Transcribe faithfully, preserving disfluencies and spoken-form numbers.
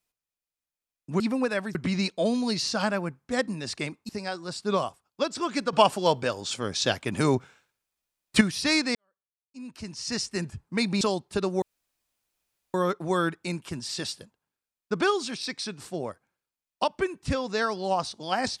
even with every, would be the only side I would bet in this game. Anything I listed off. Let's look at the Buffalo Bills for a second, who, to say they are inconsistent, may be sold to the word, word inconsistent. The Bills are six and four. Up until their loss last